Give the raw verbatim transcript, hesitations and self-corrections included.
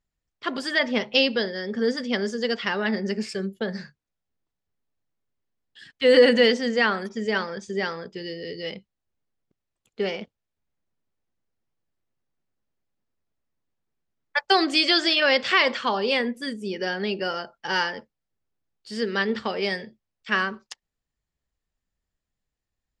他不是在填 A 本人，可能是填的是这个台湾人这个身份。对对对，是这样的，是这样的，是这样的，对对对对对。他动机就是因为太讨厌自己的那个呃，就是蛮讨厌他。